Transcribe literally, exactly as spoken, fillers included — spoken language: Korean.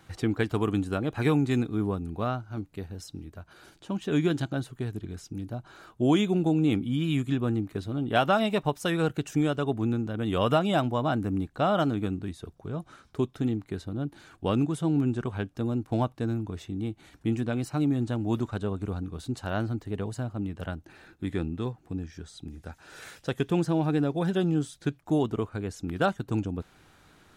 지금까지 더불어민주당의 박용진 의원과 함께했습니다. 청취자 의견 잠깐 소개해드리겠습니다. 오이공공님, 이이육일번님께서는 야당에게 법사위가 그렇게 중요하다고 묻는다면 여당이 양보하면 안 됩니까? 라는 의견도 있었고요. 도트님께서는 원구성 문제로 갈등은 봉합되는 것이니 민주당이 상임위원장 모두 가져가기로 한 것은 잘한 선택이라고 생각합니다라는 의견도 보내주셨습니다. 자, 교통 상황 확인하고 헤드라인 뉴스 듣고 오도록 하겠습니다. 교통정보